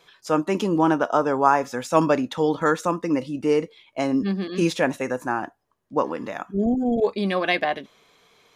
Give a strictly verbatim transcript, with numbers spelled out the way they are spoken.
So I'm thinking one of the other wives or somebody told her something that he did, and mm-hmm. he's trying to say that's not what went down. Ooh, you know what I bet it